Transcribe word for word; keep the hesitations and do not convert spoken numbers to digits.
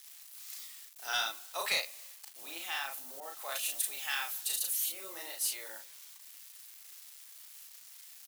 Um, okay, we have more questions. We have just a few minutes here.